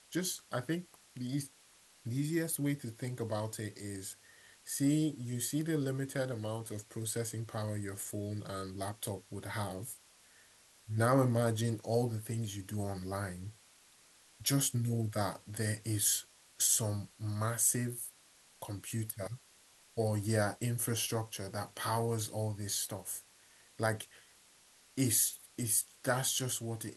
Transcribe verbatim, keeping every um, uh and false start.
Just I think the eas- the easiest way to think about it is see you see the limited amount of processing power your phone and laptop would have. Now imagine all the things you do online. Just know that there is some massive computer or yeah, infrastructure that powers all this stuff. Like it's it's that's just what it